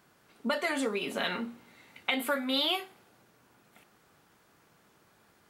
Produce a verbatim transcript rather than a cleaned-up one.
But there's a reason. And for me,